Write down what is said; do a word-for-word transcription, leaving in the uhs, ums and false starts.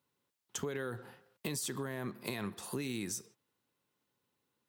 Twitter, Instagram, and please